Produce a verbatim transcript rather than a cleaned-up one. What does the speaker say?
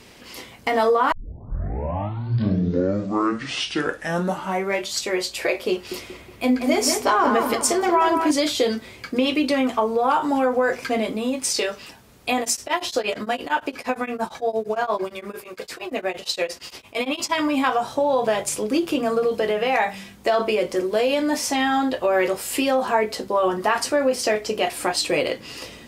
And a lot the low register and the high register is tricky. And this thumb, if it's in the wrong position, may be doing a lot more work than it needs to. And especially, it might not be covering the hole well when you're moving between the registers. And anytime we have a hole that's leaking a little bit of air, there'll be a delay in the sound, or it'll feel hard to blow, and that's where we start to get frustrated.